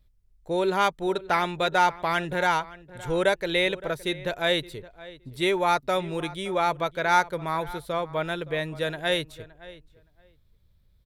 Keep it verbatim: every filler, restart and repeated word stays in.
कोल्हापुर ताम्बदा पांढरा झोरक लेल प्रसिद्ध अछि, जे वा तऽ मुर्गी वा बकराक मासुसँ बनल व्यञ्जन अछि।